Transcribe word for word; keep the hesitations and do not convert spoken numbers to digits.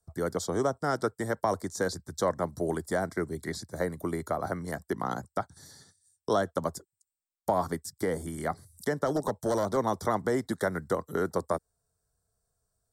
Jos on hyvät näytöt, niin he palkitsee sitten Jordan Poolit ja Andrew Wigginsit, ja he ei niin kuin liikaa lähde miettimään, että laittavat pahvit kehiin. Ja kentän ulkopuolella Donald Trump ei tykännyt do, tota,